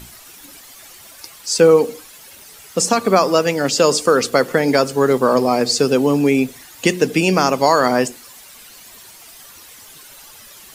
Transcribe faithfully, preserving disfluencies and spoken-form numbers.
So let's talk about loving ourselves first by praying God's word over our lives so that when we get the beam out of our eyes,